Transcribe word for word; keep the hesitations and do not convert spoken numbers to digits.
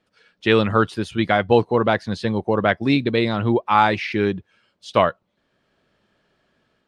Jalen Hurts this week. I have both quarterbacks in a single quarterback league, debating on who I should start.